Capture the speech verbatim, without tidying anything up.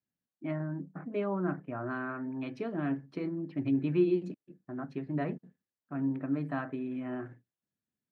Ờ, hát bê ô là, kiểu là, ngày trước là trên truyền hình ti vi ấy chị, là nó chiếu trên đấy. Còn còn bây giờ thì, à